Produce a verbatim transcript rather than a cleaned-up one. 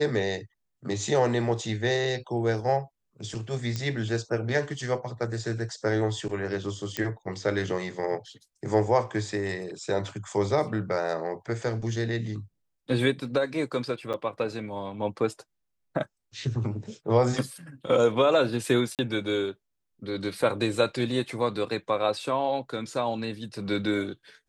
mais, mais si on est motivé, cohérent, et surtout visible, j'espère bien que tu vas partager cette expérience sur les réseaux sociaux. Comme ça, les gens, ils vont, ils vont voir que c'est, c'est un truc faisable. Ben, on peut faire bouger les lignes. Je vais te taguer, comme ça tu vas partager mon, mon post. Vas-y. Euh, voilà, j'essaie aussi de, de, de, de faire des ateliers, tu vois, de réparation. Comme ça, on évite de, de,